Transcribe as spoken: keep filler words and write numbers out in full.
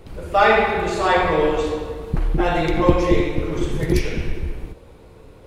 the flight of the disciples and the approaching crucifixion.